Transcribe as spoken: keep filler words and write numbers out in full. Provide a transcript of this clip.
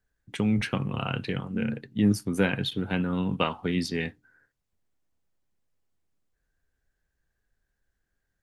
忠诚啊这样的因素在，是不是还能挽回一些？